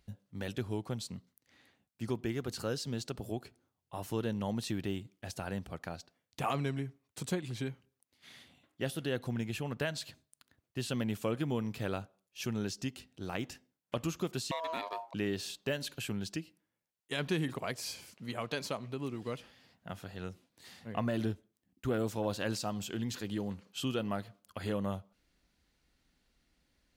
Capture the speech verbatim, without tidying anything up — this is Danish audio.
Malte Håkonsen. Vi går begge på tredje semester på R U C og har fået den normative idé at starte en podcast. Det har vi nemlig. Total kliché. Jeg studerer kommunikation og dansk. Det som man i folkemunden kalder journalistik light. Og du skulle efter sige læse dansk og journalistik. Jamen det er helt korrekt. Vi har jo dansk sammen, det ved du jo godt. Ja, for helvede. Okay. Og Malte, du er jo fra vores allesammens yndlingsregion, Syddanmark, og herunder